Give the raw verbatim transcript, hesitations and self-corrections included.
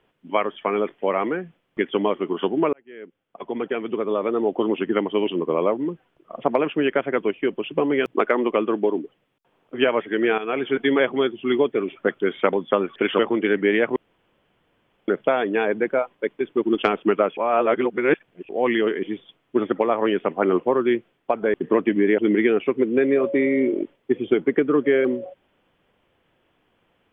βάρος της φανέλας που φοράμε και της ομάδας που εκπροσωπούμε, αλλά και ακόμα και αν δεν το καταλαβαίναμε, ο κόσμος εκεί θα μας το δώσει να το καταλάβουμε. Θα παλέψουμε για κάθε κατοχή, όπως είπαμε, για να κάνουμε το καλύτερο που μπορούμε. Διάβασα και μια ανάλυση ότι έχουμε τους λιγότερους παίκτες από τις άλλες τρεις που έχουν την εμπειρία. Έχουμε επτά, εννιά, έντεκα παίκτες που έχουν ξανασυμμετάσχει. Αλλά όλοι εσείς που είσαστε πολλά χρόνια στα Final Four, ότι πάντα η πρώτη εμπειρία δημιουργεί ένα σοκ με την έννοια ότι είστε στο επίκεντρο και